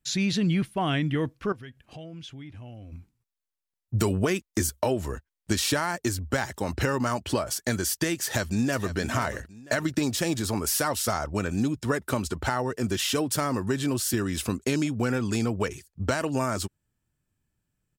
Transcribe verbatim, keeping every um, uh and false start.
season you find your perfect home sweet home. The wait is over. The Chi is back on Paramount Plus, and the stakes have never have been never, higher. Never. Everything changes on the South Side when a new threat comes to power in the Showtime original series from Emmy winner Lena Waithe. Battle lines